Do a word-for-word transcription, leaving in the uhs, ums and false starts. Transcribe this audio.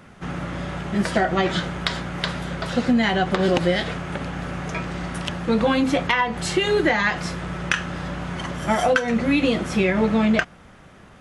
and start like cooking that up a little bit. We're going to add to that our other ingredients here. We're going to